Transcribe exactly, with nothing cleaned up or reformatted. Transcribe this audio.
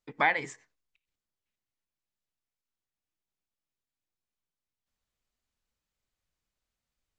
¿Te parece?